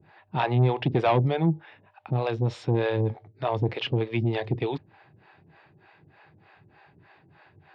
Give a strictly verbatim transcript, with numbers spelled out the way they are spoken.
a nie je určite za odmenu, ale zase naozaj, keď človek vidí nejaké tie ús-